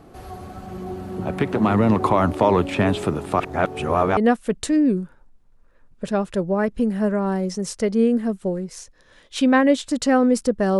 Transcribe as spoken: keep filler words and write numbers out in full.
I picked up my rental car and followed Chance for the fuck out. Enough for two. But after wiping her eyes and steadying her voice, she managed to tell Mister Bell